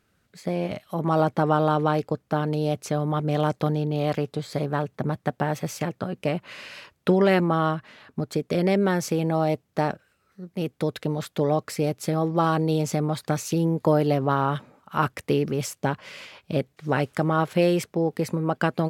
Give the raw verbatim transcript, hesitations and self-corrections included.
se omalla tavallaan vaikuttaa niin, että se oma melatoniniineritys ei välttämättä pääse sieltä oikein tulemaan, mutta sitten enemmän siinä on, että niitä tutkimustuloksia, että se on vaan niin semmoista sinkoilevaa, aktiivista, että vaikka mä oon Facebookissa, mutta mä katson